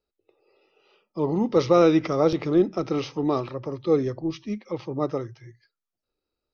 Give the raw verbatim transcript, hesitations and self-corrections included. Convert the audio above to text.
El grup es va dedicar bàsicament a transformar el repertori acústic al format elèctric.